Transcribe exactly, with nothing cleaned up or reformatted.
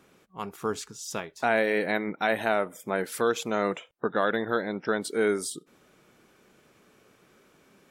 on first sight. I and I have my first note regarding her entrance is